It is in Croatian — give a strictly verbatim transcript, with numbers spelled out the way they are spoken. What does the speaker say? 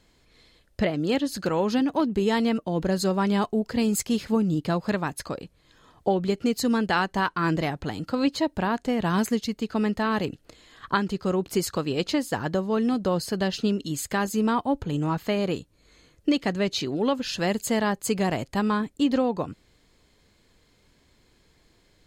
Premijer zgrožen odbijanjem obrazovanja ukrajinskih vojnika u Hrvatskoj. Obljetnicu mandata Andreja Plenkovića prate različiti komentari. Antikorupcijsko vijeće zadovoljno dosadašnjim iskazima o plinu aferi. Nikad veći ulov švercera cigaretama i drogom.